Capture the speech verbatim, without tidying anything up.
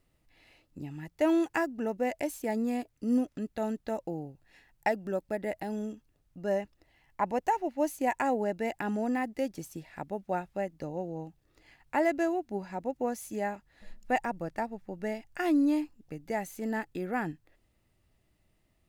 Nyemate ŋu agblɔ be esia nye nu ŋutɔŋutɔ o. Egblɔ kpe ɖe eŋu be abɔtaƒoƒo sia awɔe be amewo nade dzesi habɔbɔa ƒe dɔwɔwɔ. Alebe wobu habɔbɔ sia ƒe abɔtaƒoƒo be anye gbedeasi na Iran.